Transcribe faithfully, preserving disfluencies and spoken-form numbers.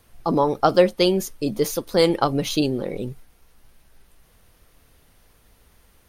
among other things, a discipline of machine learning.